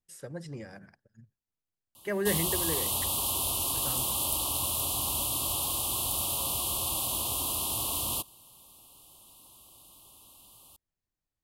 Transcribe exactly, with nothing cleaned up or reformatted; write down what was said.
समझ नहीं आ रहा। क्या मुझे हिंट मिलेगा एक आसान सा?